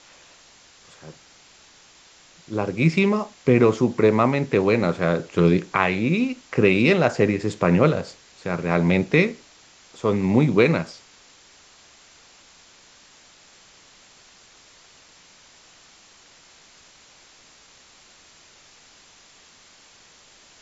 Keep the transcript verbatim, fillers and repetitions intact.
O sea, larguísima, pero supremamente buena. O sea, yo di- ahí creí en las series españolas. O sea, realmente son muy buenas.